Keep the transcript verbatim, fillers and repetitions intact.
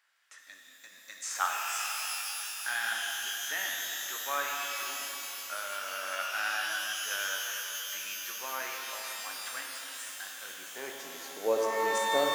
in, in, in size. And then Dubai grew, uh, and uh, the Dubai of my twenties and early thirties was the start